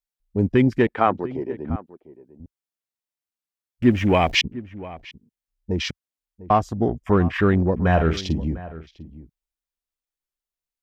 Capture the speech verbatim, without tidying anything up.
when things get complicated, it gives you options. Gives you options. They should be possible for ensuring what matters to you.